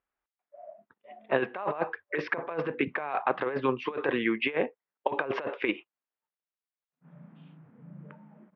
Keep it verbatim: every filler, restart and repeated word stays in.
El tàvec és capaç de picar a través d'un suèter lleuger o calçat fi.